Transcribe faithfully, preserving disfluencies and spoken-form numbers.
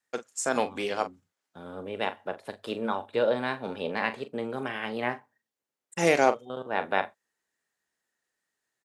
ก็สนุกดีครับเออมีแบบแบบสกินออกเยอะเลยนะผมเห็นนะอาทิตย์หนึ่งก็มางี้นะใช่ครับเออแบบแบบ